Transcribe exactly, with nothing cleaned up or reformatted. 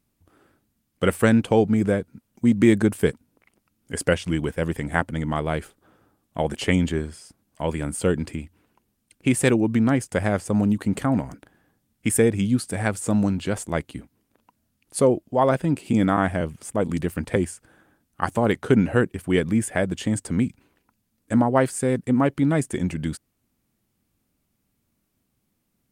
But a friend told me that we'd be a good fit, especially with everything happening in my life, all the changes, all the uncertainty. He said it would be nice to have someone you can count on. He said he used to have someone just like you. So while I think he and I have slightly different tastes, I thought it couldn't hurt if we at least had the chance to meet. And my wife said it might be nice to introduce